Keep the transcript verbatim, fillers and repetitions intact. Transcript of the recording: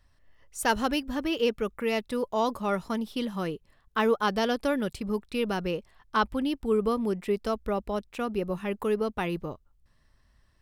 স্বাভাৱিকভাৱে এই প্ৰক্ৰিয়াটো অঘৰ্ষণশীল হয় আৰু আদালতৰ নথিভুক্তিৰ বাবে আপুনি পূৰ্বমুদ্ৰিত প্ৰ পত্ৰ ব্যৱহাৰ কৰিব পাৰিব।